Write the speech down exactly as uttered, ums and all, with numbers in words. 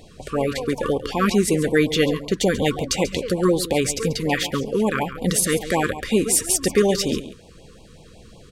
operate with all parties in the region to jointly protect the rules-based international order and to safeguard peace, stability,